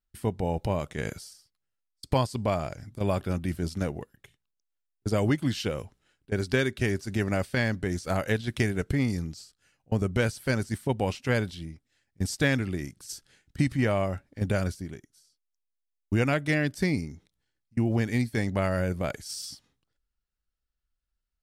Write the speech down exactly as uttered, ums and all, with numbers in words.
Football Podcast, sponsored by the Lockdown Defense Network, is our weekly show that is dedicated to giving our fan base our educated opinions on the best fantasy football strategy in standard leagues, P P R, and dynasty leagues. We are not guaranteeing you will win anything by our advice.